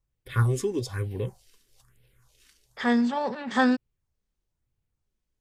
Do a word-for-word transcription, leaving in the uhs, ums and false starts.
단소도 잘 불어? 단소, 음, 단,